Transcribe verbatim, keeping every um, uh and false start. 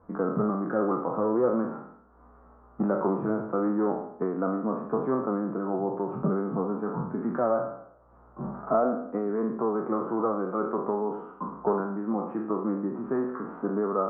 me encargo el pasado viernes y la Comisión de Estabillo eh, la misma situación, también entregó votos previos a ausencia justificada al evento de clausura del Reto Todos con el mismo Chip dos mil dieciséis que se celebra